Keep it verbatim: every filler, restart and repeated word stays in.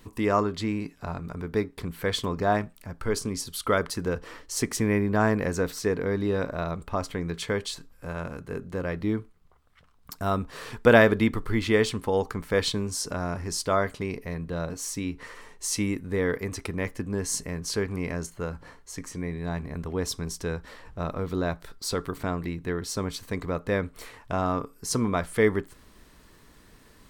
theology. Um, I'm a big confessional guy. I personally subscribe to the sixteen eighty-nine, as I've said earlier, um, pastoring the church uh, that, that I do. Um, but I have a deep appreciation for all confessions uh, historically, and uh, see see their interconnectedness, and certainly as the sixteen eighty-nine and the Westminster uh, overlap so profoundly, there is so much to think about them. Uh, some of my favorite